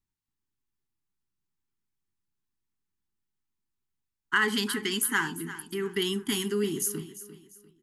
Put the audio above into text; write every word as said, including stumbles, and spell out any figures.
A gente bem sabe, eu bem entendo isso.